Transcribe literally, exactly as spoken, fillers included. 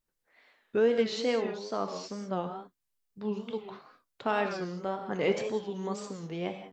Böyle şey olsa aslında buzluk tarzında hani et bozulmasın diye.